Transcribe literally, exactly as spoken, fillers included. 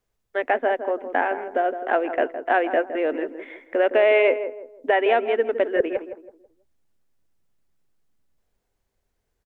Una casa con tantas habica- habitaciones. Creo que daría miedo y me perdería.